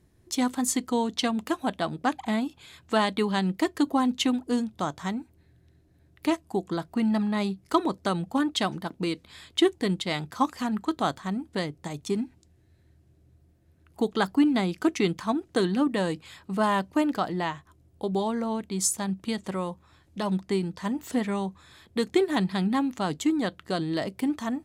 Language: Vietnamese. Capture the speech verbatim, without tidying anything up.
cha Francisco trong các hoạt động bác ái và điều hành các cơ quan trung ương tòa thánh. Các cuộc lạc quyên năm nay có một tầm quan trọng đặc biệt trước tình trạng khó khăn của tòa thánh về tài chính. Cuộc lạc quyên này có truyền thống từ lâu đời và quen gọi là Obolo di San Pietro, đồng tiền Thánh Phêrô, được tiến hành hàng năm vào Chủ nhật gần lễ Kính Thánh